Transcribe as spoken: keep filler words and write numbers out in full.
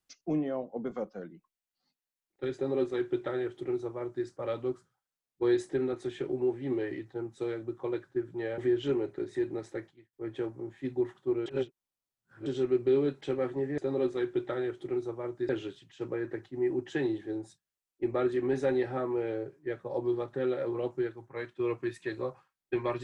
Unią Obywateli? To jest ten rodzaj pytania, w którym zawarty jest paradoks, bo jest tym, na co się umówimy i tym, co jakby kolektywnie wierzymy. To jest jedna z takich, powiedziałbym, figur, w których, żeby były, trzeba w nie wierzyć. Ten rodzaj pytania, w którym zawarty jest wierzyć i trzeba je takimi uczynić, więc im bardziej my zaniechamy jako obywatele Europy, jako projektu europejskiego, tym bardziej